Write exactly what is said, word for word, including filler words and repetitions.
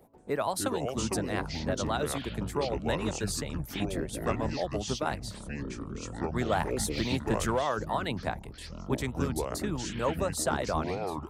It also it includes also an app that allows you to control many of the same features from a mobile device. Relax beneath the Girard awning package, which includes two Nova side awnings,